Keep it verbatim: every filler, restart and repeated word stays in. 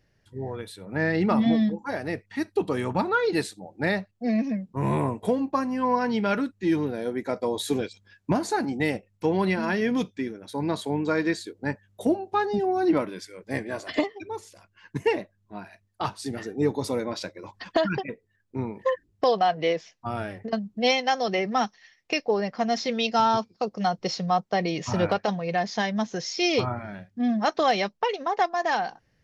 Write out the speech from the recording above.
そうですよね。今、もう、もはやね、ペットと呼ばないですもんね。うん。うん。コンパニオンアニマルっていう風な呼び方をするんです。まさにね、共に歩むっていう風な、そんな存在ですよね。コンパニオンアニマルですよね。皆さん知ってますかね。はい。あ、すいません。横それましたけど。はい。うん。そうなんです。はい。なね、なので、まあ、結構ね、悲しみが深くなってしまったりするはい。方もいらっしゃいますし、はい。うん、あとはやっぱりまだまだ